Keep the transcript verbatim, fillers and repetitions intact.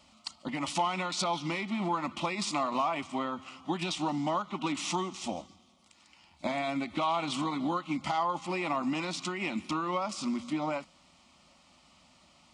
are going to find ourselves, maybe we're in a place in our life where we're just remarkably fruitful, and that God is really working powerfully in our ministry and through us, and we feel that